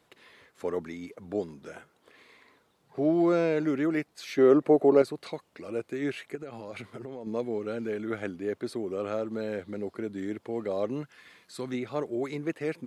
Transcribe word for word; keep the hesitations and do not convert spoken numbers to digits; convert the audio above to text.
for å bli bonde. Hun lurer jo litt selv på hvordan hun takler dette yrket. Det har mellom annet vært en del uheldige episoder her med, med noen dyr på gården. Så vi har også invitert